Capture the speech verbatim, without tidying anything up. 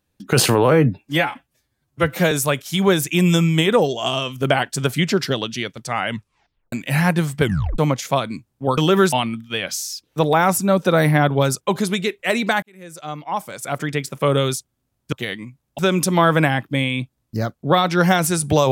Christopher Lloyd. Yeah. Because like he was in the middle of the Back to the Future trilogy at the time. And it had to have been so much fun. Work delivers on this. The last note that I had was, oh, because we get Eddie back at his um, office after he takes the photos, looking them to Marvin Acme. Yep. Roger has his blow